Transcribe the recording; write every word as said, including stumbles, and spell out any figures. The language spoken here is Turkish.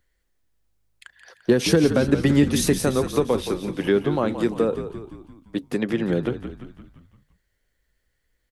Ya şöyle, ben de bin yedi yüz seksen dokuzda başladım biliyordum. Hangi yılda bittiğini bilmiyordum.